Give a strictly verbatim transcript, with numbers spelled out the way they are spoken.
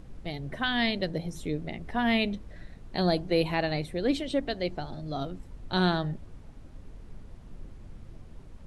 mankind and the history of mankind, and like they had a nice relationship and they fell in love. Um